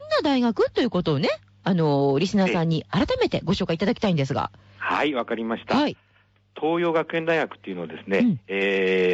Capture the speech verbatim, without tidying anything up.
な大学ということをね、あのー、リスナーさんに改めてご紹介いただきたいんですが。はい、わかりました。はい。東洋学園大学っていうのはですね、うん、えー